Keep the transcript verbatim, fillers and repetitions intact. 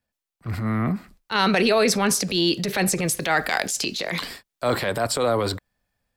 Mm-hmm. Um, but he always wants to be Defense Against the Dark Arts teacher. Okay, that's what I was